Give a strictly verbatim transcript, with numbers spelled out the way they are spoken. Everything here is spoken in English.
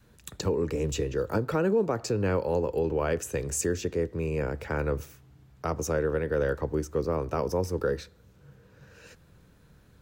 Total game changer. I'm kind of going back to now all the old wives things. Saoirse gave me a can of apple cider vinegar there a couple weeks ago as well, and that was also great.